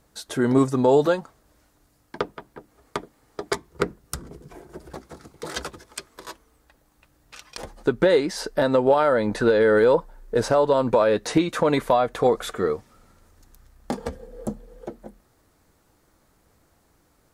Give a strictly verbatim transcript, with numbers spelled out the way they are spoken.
So to remove the molding, the base and the wiring to the aerial is held on by a T twenty-five torque screw.